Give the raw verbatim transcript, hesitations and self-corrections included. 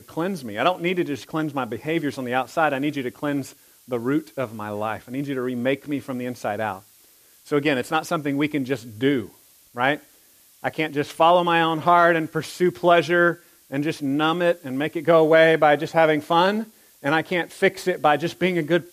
cleanse me. I don't need to just cleanse my behaviors on the outside. I need you to cleanse the root of my life. I need you to remake me from the inside out. So again, it's not something we can just do, right? I can't just follow my own heart and pursue pleasure and just numb it and make it go away by just having fun. And I can't fix it by just being a good